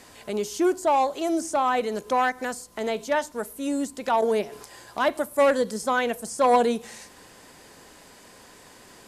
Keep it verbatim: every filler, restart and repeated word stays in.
And it shoots all inside in the darkness, and they just refuse to go in. I prefer to design a facility